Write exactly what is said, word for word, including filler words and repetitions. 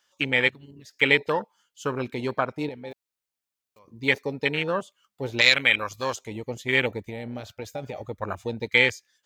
y me dé como un esqueleto sobre el que yo partir. En vez de diez contenidos, pues leerme los dos que yo considero que tienen más prestancia o que por la fuente que es